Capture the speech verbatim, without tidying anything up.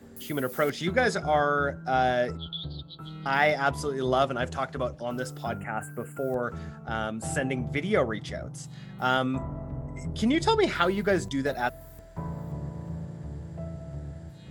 human approach. You guys are, uh, I absolutely love, and I've talked about on this podcast before, um, sending video reach outs. Um, can you tell me how you guys do that at